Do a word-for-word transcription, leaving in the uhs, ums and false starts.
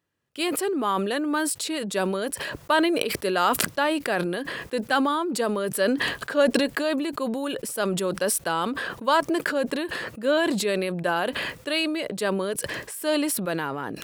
کینٛژن معاملن منٛز چھِ جمٲژ پنٕنۍ اختلاف طے کرنہٕ تہٕ تمام جمٲژن خٲطرٕ قٲبلِ قبوٗل سمجھوتس تام واتنہٕ خٲطرٕ غٲر جٲنِبدار ترٛیٚیِمہِ جمٲژ ثٲلِس بناوان۔